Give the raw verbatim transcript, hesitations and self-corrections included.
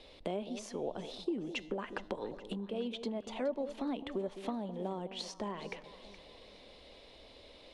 There he saw a huge black bull engaged in a terrible fight with a fine large stag.